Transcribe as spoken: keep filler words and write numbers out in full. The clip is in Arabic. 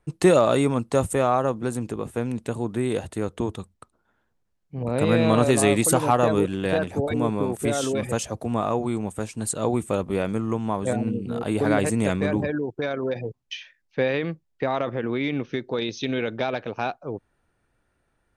منطقة أي منطقة فيها عرب لازم تبقى فاهمني تاخد ايه احتياطاتك. ما كمان هي مناطق زي مع دي كل صحراء، منطقة بال- فيها يعني الحكومة كويس ما وفيها فيش ما الوحش. فيهاش حكومة قوي وما فيهاش ناس قوي، فبيعملوا اللي هم عاوزين يعني اي حاجة كل عايزين حتة فيها يعملوه. الحلو وفيها الوحش، فاهم؟ في عرب حلوين وفي كويسين ويرجع لك الحق.